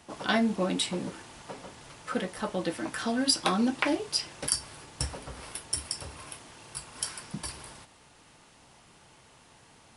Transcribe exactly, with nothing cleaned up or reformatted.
I'm going to put a couple different colors on the plate.